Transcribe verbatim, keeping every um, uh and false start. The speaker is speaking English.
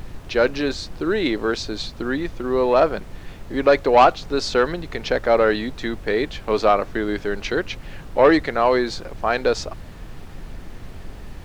Judges three, verses three through eleven. If you'd like to watch this sermon, you can check out our YouTube page, Hosanna Free Lutheran Church, or you can always find us